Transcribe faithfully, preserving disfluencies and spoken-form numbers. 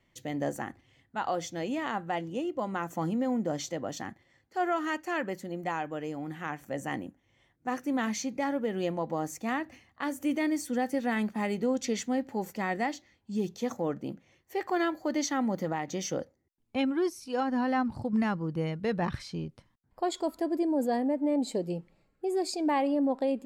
بندازن و آشنایی اولیه‌ای با مفاهیم اون داشته باشن تا راحت‌تر بتونیم درباره اون حرف بزنیم. وقتی مهشید در رو به روی ما باز کرد، از دیدن صورت رنگ پریده و چشمای پف کردش یکه خوردیم. فکر کنم خودش هم متوجه شد. امروز زیاد حالم خوب نبوده، ببخشید. کاش گفته بودیم مزاحمت نمی‌شدیم. میذاشتیم برای موقع